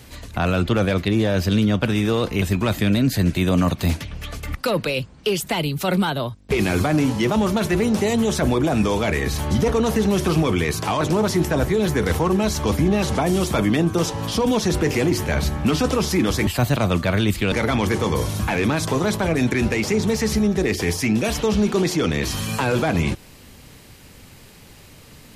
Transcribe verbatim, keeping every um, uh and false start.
A la altura de Alquerías, El Niño Perdido, y circulación en sentido norte. COPE. Estar informado. En Albani llevamos más de veinte años amueblando hogares. Ya conoces nuestros muebles, ahora nuevas instalaciones de reformas, cocinas, baños, pavimentos. Somos especialistas. Nosotros sí nos... Está cerrado el carril izquierdo. Cargamos de todo. Además, podrás pagar en treinta y seis meses sin intereses, sin gastos ni comisiones. Albani.